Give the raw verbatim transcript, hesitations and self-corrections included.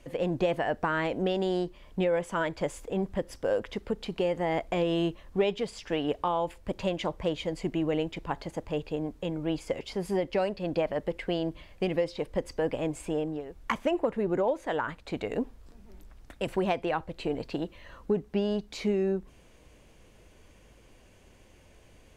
endeavour by many neuroscientists in Pittsburgh to put together a registry of potential patients who'd be willing to participate in, in research. This is a joint endeavour between the University of Pittsburgh and C M U. I think what we would also like to do, if we had the opportunity, would be to